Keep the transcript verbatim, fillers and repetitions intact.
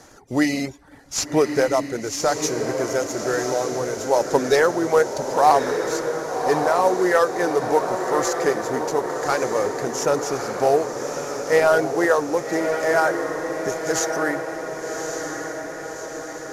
We split that up into sections because that's a very long one as well. From there we went to Proverbs. And now we are in the book of First Kings. We took kind of a consensus vote, and we are looking at the history